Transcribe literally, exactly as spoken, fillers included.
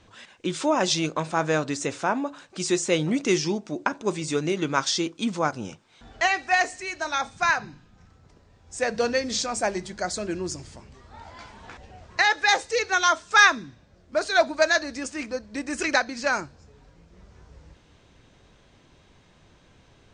Il faut agir en faveur de ces femmes qui se saignent nuit et jour pour approvisionner le marché ivoirien. Investir dans la femme, c'est donner une chance à l'éducation de nos enfants. Investir dans la femme, monsieur le gouverneur du district, du district d'Abidjan,